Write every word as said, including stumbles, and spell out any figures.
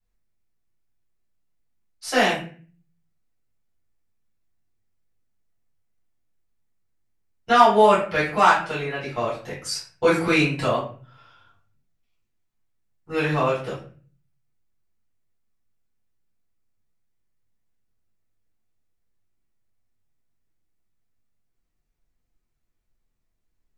Sì. No, Warp è il quarto Lina di Cortex. O il quinto, non ricordo.